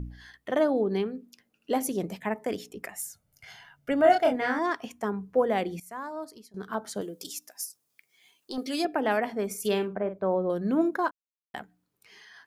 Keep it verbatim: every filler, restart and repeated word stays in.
reúnen las siguientes características. Primero que nada, están polarizados y son absolutistas. Incluye palabras de siempre, todo, nunca.